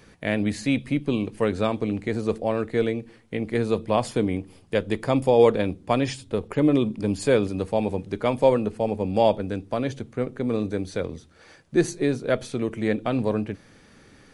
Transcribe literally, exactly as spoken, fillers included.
And we see people, for example, in cases of honor killing, in cases of blasphemy, that they come forward and punish the criminal themselves in the form of a, they come forward in the form of a mob and then punish the criminals themselves. This is absolutely an unwarranted.